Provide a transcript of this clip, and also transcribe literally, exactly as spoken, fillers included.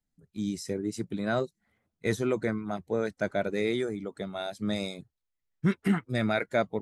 y ser disciplinados. Eso es lo que más puedo destacar de ellos y lo que más me, me marca por